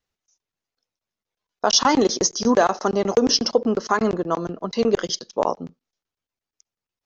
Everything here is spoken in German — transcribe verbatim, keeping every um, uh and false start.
Wahrscheinlich ist Juda von den römischen Truppen gefangen genommen und hingerichtet worden.